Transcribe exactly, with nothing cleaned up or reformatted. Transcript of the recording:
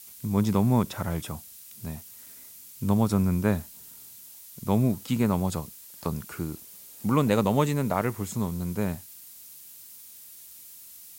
뭔지 너무 잘 알죠. 네. 넘어졌는데 너무 웃기게 넘어졌던 그, 물론 내가 넘어지는 나를 볼 수는 없는데